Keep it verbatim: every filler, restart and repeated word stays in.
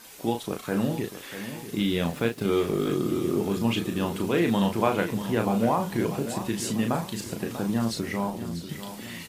courte, soit très longue. Et en fait, euh, heureusement, j'étais bien entouré. Et mon entourage a compris avant moi que en fait, c'était le cinéma qui se prêtait très bien à ce genre de musique.